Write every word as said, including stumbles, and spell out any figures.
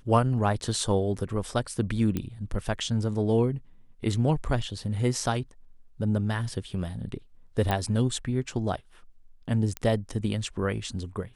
One righteous soul that reflects the beauty and perfections of the Lord is more precious in His sight than the mass of humanity that has no spiritual life and is dead to the inspirations of grace.